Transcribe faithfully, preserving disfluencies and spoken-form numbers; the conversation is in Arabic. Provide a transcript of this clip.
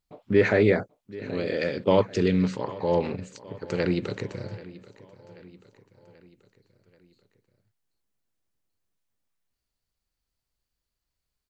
دي حقيقة. وتقعد تلم في أرقام، كانت غريبة كده.